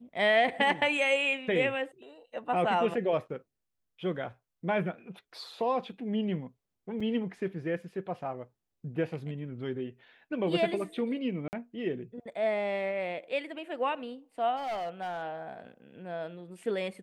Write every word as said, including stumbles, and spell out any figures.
É, e aí, mesmo Sei. assim, eu Ah, o que que você passava. gosta? Jogar. Mas não, só, tipo, o mínimo. O mínimo que você fizesse, você passava. Dessas meninas doidas aí. Não, mas E você falou eles, que tinha um menino, né? E ele? é, ele também foi igual a mim, só na, na- no, no silêncio.